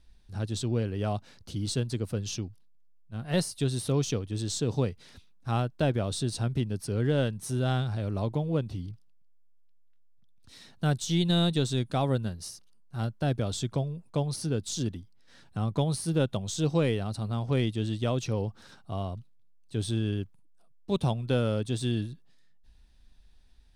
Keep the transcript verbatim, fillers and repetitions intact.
它就是为了要提升这个分数。那 S 就是 social， 就是社会，它代表是产品的责任、资安还有劳工问题。那 G 呢就是 governance， 它代表是 公, 公司的治理，然后公司的董事会，然后常常会就是要求呃就是不同的就是